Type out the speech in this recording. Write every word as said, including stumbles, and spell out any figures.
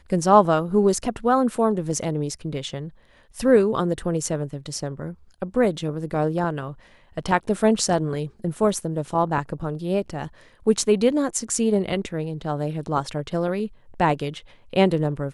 Gonzalvo, who was kept well informed of his enemy's condition, threw, on the twenty-seventh of December, a bridge over the Garigliano, attacked the French suddenly, and forced them to fall back upon Gaeta, which they did not succeed in entering until they had lost artillery, baggage, and a number of